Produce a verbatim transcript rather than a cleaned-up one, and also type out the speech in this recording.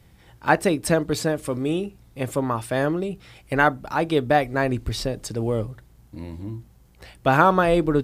I take ten percent for me and for my family, and I I give back ninety percent to the world. Mm-hmm. But how am I able to